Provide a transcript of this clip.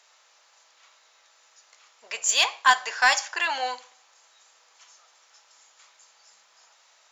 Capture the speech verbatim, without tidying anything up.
где отдыхать в Крыму